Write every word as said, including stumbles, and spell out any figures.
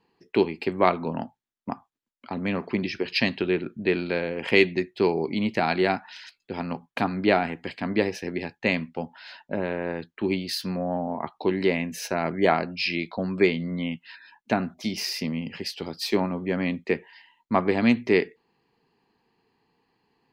settori che valgono ma almeno il quindici per cento del, del reddito in Italia dovranno cambiare. Per cambiare servirà tempo, eh, turismo, accoglienza, viaggi, convegni, tantissimi, ristorazione ovviamente, ma veramente